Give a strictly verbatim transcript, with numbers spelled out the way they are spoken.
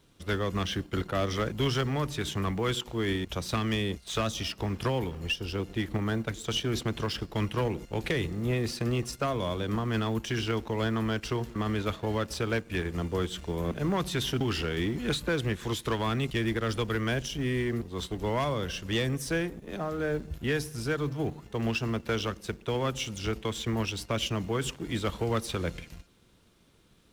Każdego od naszych piłkarzy. Duże emocje są na boisku i czasami tracisz kontrolę. Myślę, że w tych momentach straciliśmy troszkę kontrolę. Okej, okay, nie się nic stało, ale mamy nauczyć, że w kolejnym meczu mamy zachować się lepiej na boisku. Emocje są duże i jesteśmy frustrowani, kiedy grasz dobry mecz i zasługowałeś więcej, ale jest zero dwa. To musimy też akceptować, że to się może stać na boisku i zachować się lepiej.